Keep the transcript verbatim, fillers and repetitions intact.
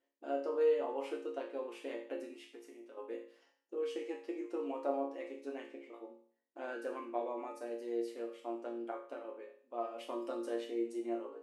তবে অবশ্যই তো তাকে অবশ্যই একটা জিনিস বেছে নিতে হবে। তো সেক্ষেত্রে কিন্তু মতামত একেকজন একেক রকম। আ যেমন বাবা-মা চায় যে সে সন্তান ডাক্তার হবে বা সন্তান চায় সে ইঞ্জিনিয়ার হবে।